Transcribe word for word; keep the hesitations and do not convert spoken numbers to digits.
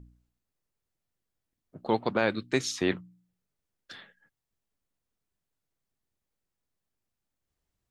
O Crocodile é do terceiro.